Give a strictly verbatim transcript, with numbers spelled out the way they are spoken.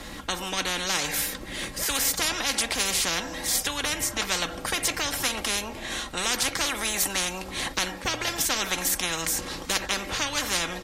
of modern life. Through STEM education, students develop critical thinking, logical reasoning, and problem-solving skills that empower them